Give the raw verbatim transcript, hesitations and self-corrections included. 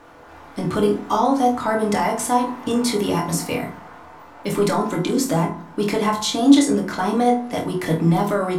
and putting all that carbon dioxide into the atmosphere. If we don't reduce that, we could have changes in the climate that we could never recover.